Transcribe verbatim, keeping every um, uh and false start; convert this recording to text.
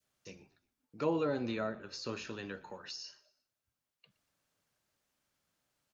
Go learn the art of social intercourse.